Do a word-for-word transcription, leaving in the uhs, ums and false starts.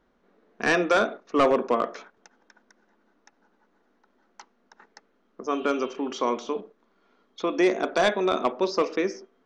and the flower part. Sometimes the fruits also. So they attack on the upper surface